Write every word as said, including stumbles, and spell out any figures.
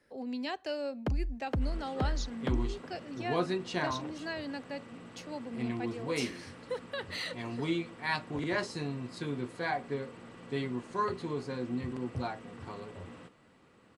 У меня-то быт давно налажен. Was, Я даже не знаю иногда, чего бы мне поделать. And we acquiesced to the fact that they refer to us as Negro, Black, and Colored.